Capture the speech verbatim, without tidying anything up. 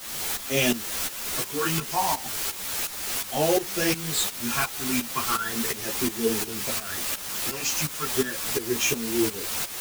And according to Paul, all things you have to leave behind and you have to be willing to leave behind, lest you forget the original rule.